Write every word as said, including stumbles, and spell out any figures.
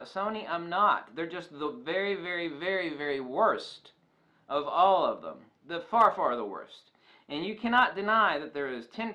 Sony, I'm not. They're just the very, very, very, very worst of all of them. The far, far the worst. And you cannot deny that there is ten